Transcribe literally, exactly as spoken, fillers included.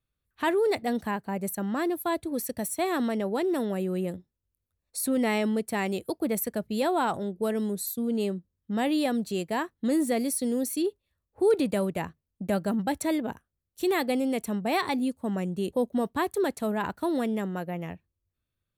Haruna ɗan kaka da Sammani Fatuhu suka saya mana wannan wayoyin. Sunayen mutane uku da suka fi yawa a unguwarmu su ne Maryam Jega, Munzali Sunusi, Hudu Dauda da Gambo Talba. Kina ganin na tambaya Aliko Mande ko kuma Fatima Taura akan wannan maganar?